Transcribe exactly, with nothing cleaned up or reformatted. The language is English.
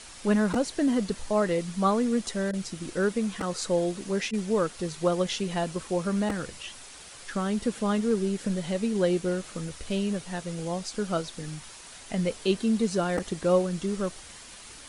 When her husband had departed, Molly returned to the Irving household where she worked as well as she had before her marriage, trying to find relief in the heavy labor from the pain of having lost her husband and the aching desire to go and do her